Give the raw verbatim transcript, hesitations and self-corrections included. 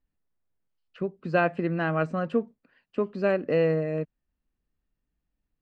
Çok güzel filmler var. Sana çok çok güzel, eee